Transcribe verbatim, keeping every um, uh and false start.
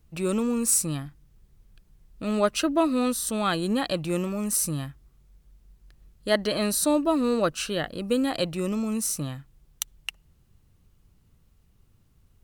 aduonum nsia. Nwɔtwe bɔ ho nson a yenya aduonum nsia. Yɛde nson bɔ ho nwɔtwe a yebenya aduonum nsia.